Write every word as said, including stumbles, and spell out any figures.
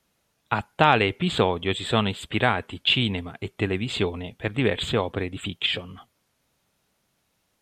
A tale episodio si sono ispirati cinema e televisione per diverse opere di fiction.